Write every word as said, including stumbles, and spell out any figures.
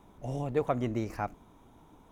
โอ้ด้วยความยินดีครับ